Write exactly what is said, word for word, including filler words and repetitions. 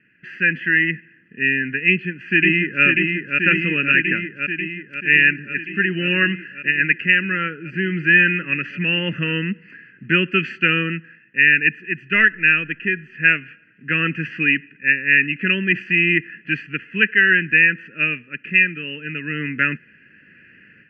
century in the ancient city of Thessalonica, and it's pretty warm, and the camera zooms in on a small home built of stone, and it's it's dark now. The kids have gone to sleep, and you can only see just the flicker and dance of a candle in the room bouncing.